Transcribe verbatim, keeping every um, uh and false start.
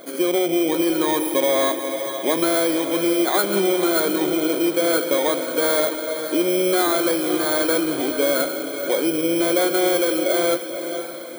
يسره للعسرى وما يغني عنه ماله إذا تردى إن علينا للهدى وإن لنا للآخرة